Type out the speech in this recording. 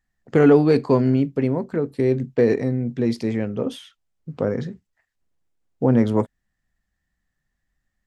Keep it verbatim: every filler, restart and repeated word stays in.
Pero lo jugué con mi primo, creo que el P- en PlayStation dos me parece, o en Xbox.